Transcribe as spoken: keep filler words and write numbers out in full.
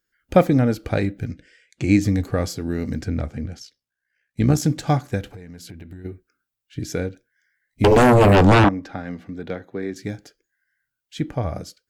puffing on his pipe and gazing across the room into nothingness. "You mustn't talk that way, Mister Debrue," she said. "You know we're a long time from the dark ways yet." She paused,